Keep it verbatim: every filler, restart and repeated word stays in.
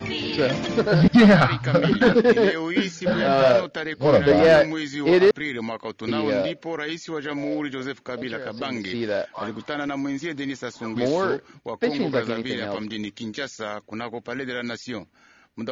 meusi mliandano tarehe kumi na nne mwezi wa Aprili mwaka utunao, ndipo rais wa Jamhuri Joseph Kabila Kabange alikutana na mwenzie Denis Sassou Nguesso wa Kongo Brazzaville hapa mjini Kinshasa kunako Palais de la Nation.